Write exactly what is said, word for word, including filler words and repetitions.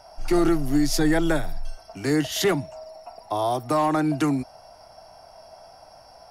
ഒരു വിഷയല്ല, ലക്ഷ്യം. അതാണ് എൻ്റെ